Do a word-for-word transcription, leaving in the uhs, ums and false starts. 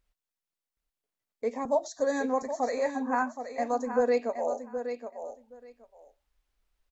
Ik haw opskreaun wat ik foar eagen haw en wat ik berikke wol.